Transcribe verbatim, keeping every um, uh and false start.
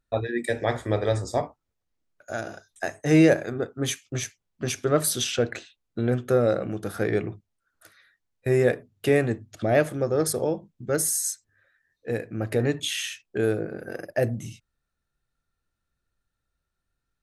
دي كانت معاك في المدرسة صح؟ آه، هي م- مش مش مش بنفس الشكل اللي انت متخيله. هي كانت معايا في المدرسة اه بس آه، ما كانتش آه، قدي.